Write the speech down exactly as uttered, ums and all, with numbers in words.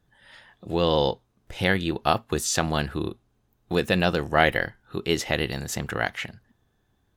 will pair you up with someone who, with another writer who is headed in the same direction.